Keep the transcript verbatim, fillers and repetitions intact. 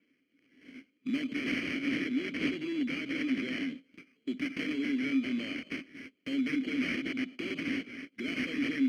Não muito lugar realizado o pequeno Rio Grande do Norte, também conhecido de todos, graças